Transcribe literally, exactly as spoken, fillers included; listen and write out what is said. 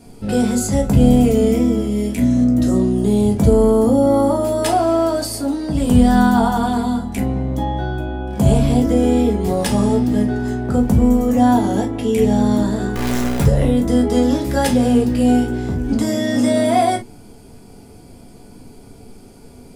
कह सके तुमने तो सुन लिया, अहदे मोहब्बत को पूरा किया, दर्द दिल का लेके दिल दे